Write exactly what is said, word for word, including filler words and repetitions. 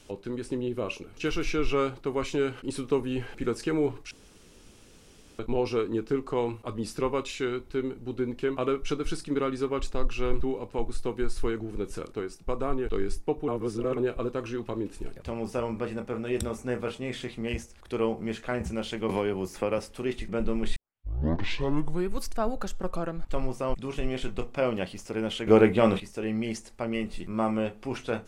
O tym jest nie mniej ważne. Cieszę się, że to właśnie Instytutowi Pileckiemu może nie tylko administrować tym budynkiem, ale przede wszystkim realizować także tu w Augustowie swoje główne cele. To jest badanie, to jest popularyzowanie, ale także i upamiętnianie. To muzeum będzie na pewno jedno z najważniejszych miejsc, w którą mieszkańcy naszego województwa oraz turyści będą musieli. Marszałek województwa Łukasz Prokorym. To muzeum w dużej mierze dopełnia historię naszego regionu, historię miejsc pamięci. Mamy Puszczę